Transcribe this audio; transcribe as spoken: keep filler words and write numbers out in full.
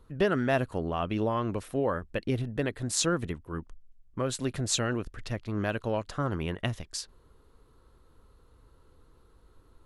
It had been a medical lobby long before, but it had been a conservative group, mostly concerned with protecting medical autonomy and ethics.